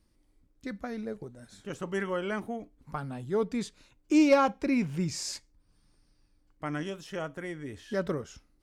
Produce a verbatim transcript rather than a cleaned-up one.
Και πάει λέγοντας. Και στον πύργο ελέγχου Παναγιώτης Ιατρίδης. Παναγιώτης Ιατρίδης. Γιατρός.